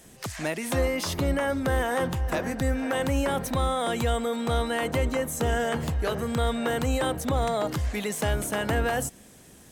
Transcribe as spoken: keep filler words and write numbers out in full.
Merize eşkinem ben, təbibim beni yatma, yanımdan əgə getsən, yadından beni yatma, bilirsən sən əvəz.